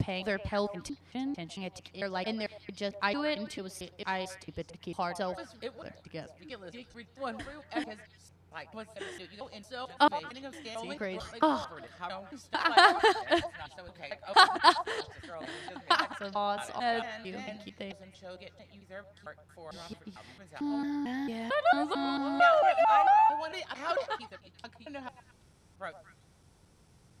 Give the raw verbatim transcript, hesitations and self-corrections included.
paying their health attention at their like and they're just I do it into a I stupid to keep hard so it was together. Like what's you go and so oh, great. Oh. So awesome. You can keep things and show get you there for yeah. I want to how to keep it. I know how